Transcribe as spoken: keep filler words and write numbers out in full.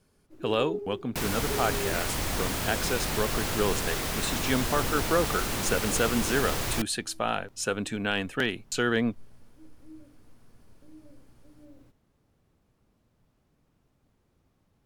Hello, welcome to another podcast from Access Brokerage Real Estate. This is Jim Parker, broker, seven seven zero, two six five, seven two nine three, serving